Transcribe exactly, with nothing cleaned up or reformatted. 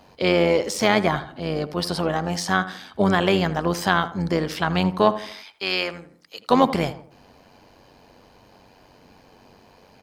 eh, se haya eh, puesto sobre la mesa una ley andaluza del flamenco. Eh, ¿Cómo cree